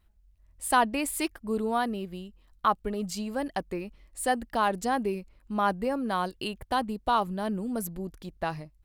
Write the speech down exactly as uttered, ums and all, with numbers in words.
ਸਾਡੇ ਸਿੱਖ ਗੁਰੂਆਂ ਨੇ ਵੀ ਆਪਣੇ ਜੀਵਨ ਅਤੇ ਸਦਕਾਰਜਾਂ ਦੇ ਮਾਧਿਅਮ ਨਾਲ ਏਕਤਾ ਦੀ ਭਾਵਨਾ ਨੂੰ ਮਜ਼ਬੂਤ ਕੀਤਾ ਹੈ।